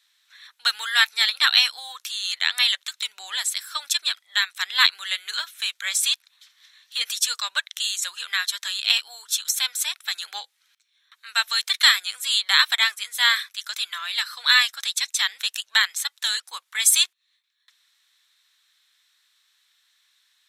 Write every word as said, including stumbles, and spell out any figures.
Bởi một loạt nhà lãnh đạo e u thì đã ngay lập tức tuyên bố là sẽ không chấp nhận đàm phán lại một lần nữa về Brexit. Hiện thì chưa có bất kỳ dấu hiệu nào cho thấy e u chịu xem xét và nhượng bộ. Và với tất cả những gì đã và đang diễn ra thì có thể nói là không ai có thể chắc chắn về kịch bản sắp tới của Brexit.